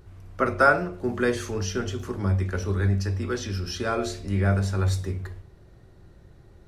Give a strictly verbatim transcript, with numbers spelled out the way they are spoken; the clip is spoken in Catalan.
Per tant, compleix funcions informàtiques, organitzatives i socials lligades a les T I C.